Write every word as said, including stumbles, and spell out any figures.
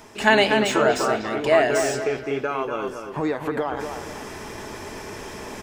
Kind of interesting, I guess. fifty dollars. Oh yeah, I forgot.